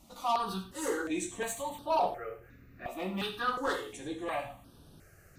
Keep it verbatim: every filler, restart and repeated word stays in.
the columns of air these crystals fall through as they make their way to the ground.